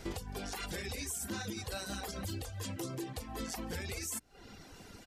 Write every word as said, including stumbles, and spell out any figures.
Feliz Navidad. Feliz